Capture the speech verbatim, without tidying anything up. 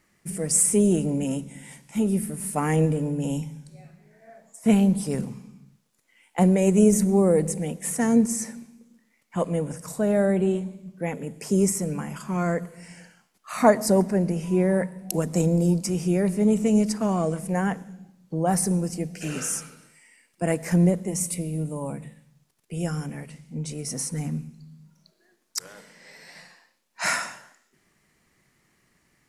for seeing me. Thank you for finding me. Thank you. And may these words make sense, help me with clarity, grant me peace in my heart, hearts open to hear what they need to hear, if anything at all. If not, bless them with your peace. But I commit this to you, Lord. Be honored in Jesus' name.